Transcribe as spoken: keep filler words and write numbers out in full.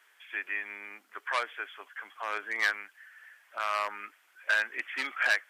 in the process of composing and um, and its impact